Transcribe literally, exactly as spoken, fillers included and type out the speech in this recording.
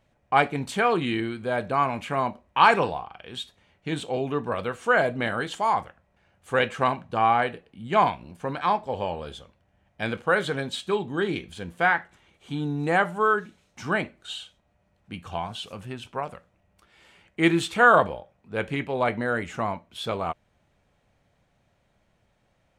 I can tell you that Donald Trump idolized his older brother Fred, Mary's father. Fred Trump died young from alcoholism, and the president still grieves. In fact, he never drinks because of his brother. It is terrible that people like Mary Trump sell out.